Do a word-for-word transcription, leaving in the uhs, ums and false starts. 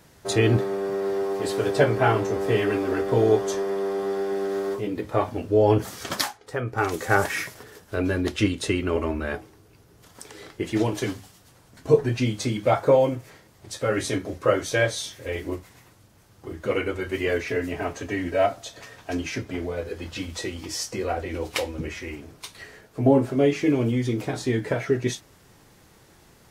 Tin is for the ten pounds to appear in the report in department one, ten pound cash, and then the G T not on there. If you want to put the G T back on, it's a very simple process. It would, we've got another video showing you how to do that, and you should be aware that the G T is still adding up on the machine. For more information on using Casio cash register,